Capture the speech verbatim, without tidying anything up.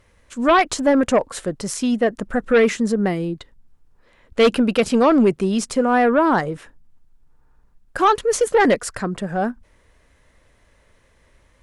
Write to them at Oxford to see that the preparations are made. They can be getting on with these till I arrive. Can't Missus Lennox come to her?